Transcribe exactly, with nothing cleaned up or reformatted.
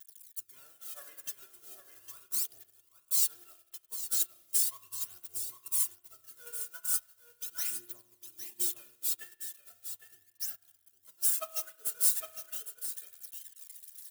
The girl hurried to the door behind the door like Zola, for Zola was part of the apple, but the apple heard nothing. She was on the balloon, was on the balloon, when the fluttering of her skirt,